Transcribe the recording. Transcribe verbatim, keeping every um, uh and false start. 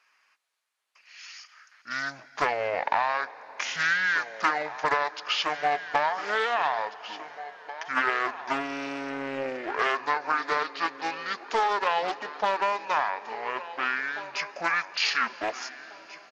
Então, aqui tem um prato que chama barreado, que é do... é na verdade é do litoral do Paraná, não é bem de Curitiba.